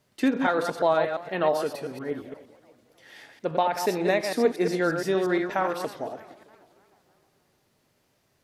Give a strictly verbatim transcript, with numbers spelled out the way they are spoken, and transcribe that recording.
to the power supply and also to the radio. The box sitting next to it is your auxiliary power supply.